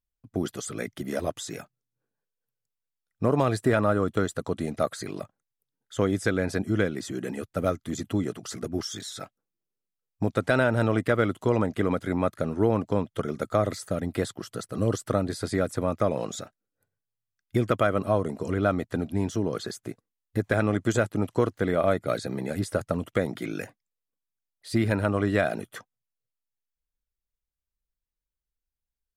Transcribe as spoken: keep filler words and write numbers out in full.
puistossa leikkiviä lapsia. Normaalisti hän ajoi töistä kotiin taksilla. Soi itselleen sen ylellisyyden, jotta välttyisi tuijotukselta bussissa. Mutta tänään hän oli kävellyt kolmen kilometrin matkan Roon konttorilta Karlstadin keskustasta Norrstrandissa sijaitsevaan taloonsa. Iltapäivän aurinko oli lämmittänyt niin suloisesti, että hän oli pysähtynyt korttelia aikaisemmin ja istahtanut penkille. Siihen hän oli jäänyt.